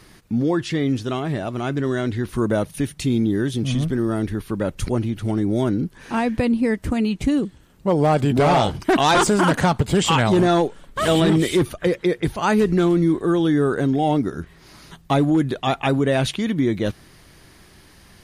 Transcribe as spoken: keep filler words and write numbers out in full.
more change than I have, and I've been around here for about fifteen years, and mm-hmm. she's been around here for about twenty, twenty-one. I've been here twenty-two. Well, la-di-da. Well, this isn't a competition, Ellen. You know, Ellen, if if I had known you earlier and longer, I would I, I would ask you to be a guest.